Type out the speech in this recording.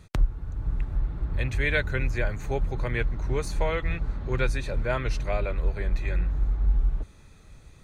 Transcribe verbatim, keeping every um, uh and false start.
Entweder können Sie einem vorprogrammierten Kurs folgen oder sich an Wärmestrahlern orientieren.